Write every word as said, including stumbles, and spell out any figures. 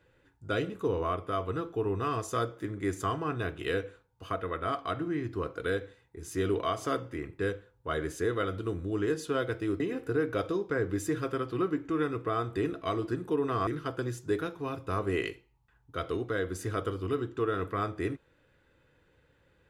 දෛනිකව වාර්තා වන කොරෝනා ආසාදිතයින්ගේ සාමාන්‍යගිය පහට වඩා අඩු විය යුතු අතර ඒ සියලු ආසාදිතයින්ට වෛරසය වැළඳුණු මූලය සොයාගත යුතුයි. අතර ගත වූ පැය විසිහතර තුළ වික්ටෝරියානු ප්‍රාන්තයෙන් අලුතින් කොරෝනා හතළිස් දෙකක් වාර්තා වේ. ගත වූ පැය විසිහතර තුළ වික්ටෝරියානු ප්‍රාන්තයෙන්